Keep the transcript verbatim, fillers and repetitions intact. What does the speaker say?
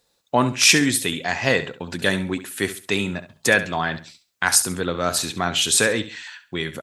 On Tuesday, ahead of the game week fifteen deadline, Aston Villa versus Manchester City, with